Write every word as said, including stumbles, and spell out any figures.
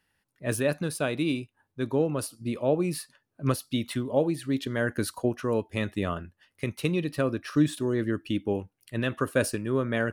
As the ethnocidee, the goal must be always must be to always reach America's cultural pantheon, continue to tell the true story of your people, and then profess a new American